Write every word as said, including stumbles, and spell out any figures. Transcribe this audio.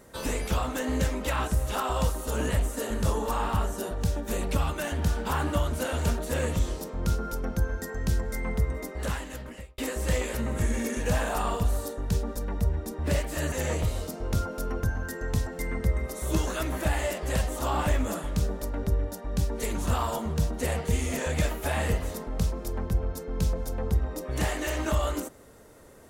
Willkommen im Gasthaus, zuletzt in Oase. Willkommen an unserem Tisch. Deine Blicke sehen müde aus. Bitte dich. Such im Feld der Träume den Traum, der dir gefällt. Denn in uns